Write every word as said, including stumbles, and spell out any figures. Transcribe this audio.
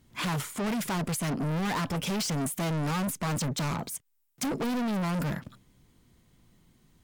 have forty-five percent more applications than non-sponsored jobs. Don't wait any longer.